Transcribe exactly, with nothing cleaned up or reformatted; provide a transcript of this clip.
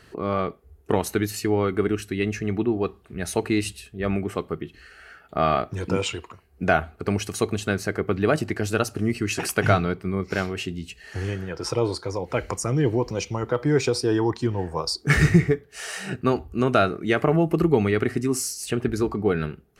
э, просто без всего, говорил, что я ничего не буду, вот у меня сок есть, я могу сок попить. А, это ошибка. Да, потому что в сок начинают всякое подливать, и ты каждый раз принюхиваешься к стакану. Это ну прям вообще дичь. Не-не, ты сразу сказал: так, пацаны, вот, значит, мое копье, сейчас я его кину в вас. Ну, ну да, я пробовал по-другому. Я приходил с чем-то безалкогольным.